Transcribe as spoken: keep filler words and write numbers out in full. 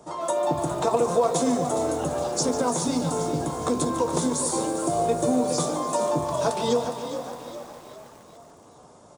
Car le vois-tu, c'est ainsi que tout opus l'épouse, habillons.